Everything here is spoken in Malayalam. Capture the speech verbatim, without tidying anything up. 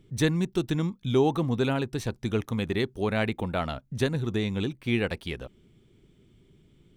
ജൻമിത്തത്തിനും ലോകമുതലാളിത്ത ശക്തികൾക്കുമെതിരെ പോരാടിക്കൊണ്ടാണ് ജനഹൃദയങ്ങളിൽ കീഴടക്കിയത്